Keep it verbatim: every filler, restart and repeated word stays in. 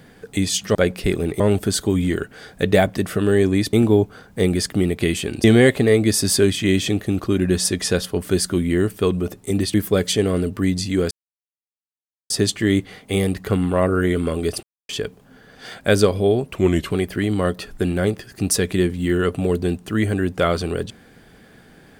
A Strong by Caitlin, a long fiscal year, adapted from a release by Engel Angus Communications. The American Angus Association concluded a successful fiscal year filled with industry reflection on the breed's U S history and camaraderie among its membership. As a whole, twenty twenty-three marked the ninth consecutive year of more than three hundred thousand registrations.